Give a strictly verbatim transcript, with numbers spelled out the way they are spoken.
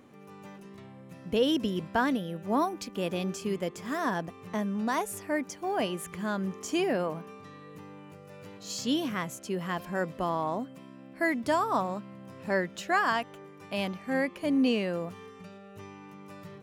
Baby Bunny won't get into the tub unless her toys come too. She has to have her ball, her doll, her truck, and her canoe.